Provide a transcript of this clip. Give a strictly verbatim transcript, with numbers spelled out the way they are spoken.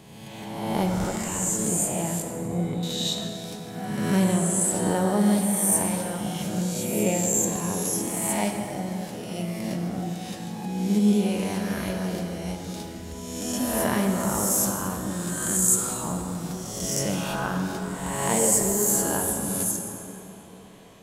Alles loslassen.